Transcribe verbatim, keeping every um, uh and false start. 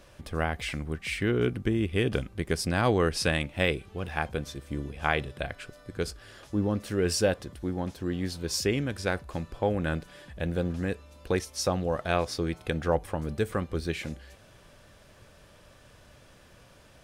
interaction, which should be hidden, because now we're saying, hey, what happens if you hide it actually? Because we want to reset it, we want to reuse the same exact component and then place it somewhere else so it can drop from a different position.